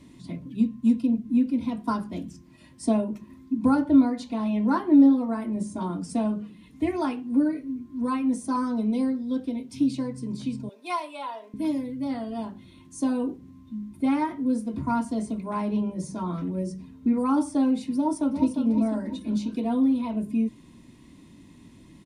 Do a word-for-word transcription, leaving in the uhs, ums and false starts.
So you, you can you can have five things. So you brought the merch guy in right in the middle of writing the song. So they're like, we're writing the song and they're looking at t-shirts and she's going, yeah, yeah, da, da, da. So that was the process of writing the song. Was we were also, she was also picking merch and she could only have a few